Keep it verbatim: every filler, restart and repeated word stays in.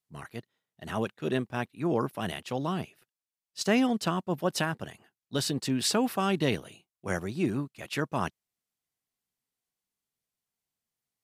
market and how it could impact your financial life. Stay on top of what's happening. Listen to SoFi Daily wherever you get your podcasts.